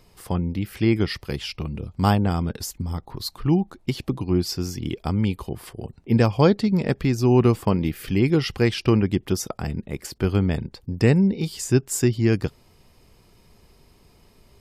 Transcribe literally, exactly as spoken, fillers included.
von die Pflegesprechstunde. Mein Name ist Markus Klug, ich begrüße Sie am Mikrofon. In der heutigen Episode von die Pflegesprechstunde gibt es ein Experiment, denn ich sitze hier gerade